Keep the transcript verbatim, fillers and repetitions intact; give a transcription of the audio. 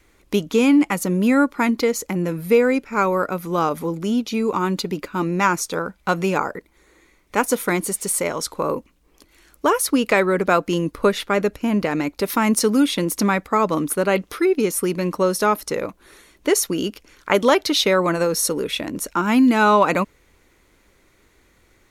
Begin as a mere apprentice, and the very power of love will lead you on to become master of the art. That's a Francis de Sales quote. Last week, I wrote about being pushed by the pandemic to find solutions to my problems that I'd previously been closed off to. This week, I'd like to share one of those solutions. I know I don't